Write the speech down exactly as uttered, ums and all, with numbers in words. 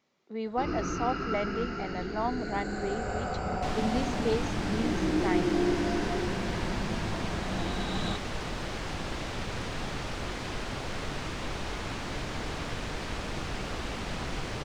We want a soft landing and a long runway, which in this case means time.